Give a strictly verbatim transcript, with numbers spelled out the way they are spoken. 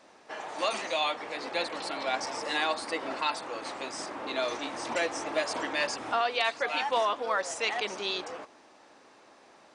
Loves your dog because he does wear sunglasses, and I also take him to hospitals because, you know, he spreads the best free medicine. Oh, yeah, for people who are sick indeed.